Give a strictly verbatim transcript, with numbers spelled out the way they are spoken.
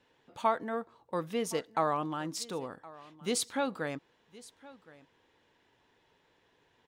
partner, or visit our online store. This program